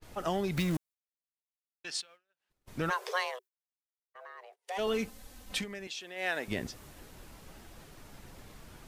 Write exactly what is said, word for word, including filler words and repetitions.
not only be Minnesota, they're not playing. They're not in Philly. Too many shenanigans.